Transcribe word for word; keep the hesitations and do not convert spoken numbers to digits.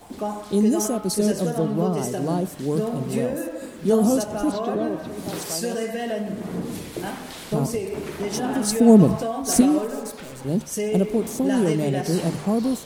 In this episode of The Ride, Life, Work and Wealth, your host Christian Travis Foreman, senior vice president and a portfolio manager at Harbor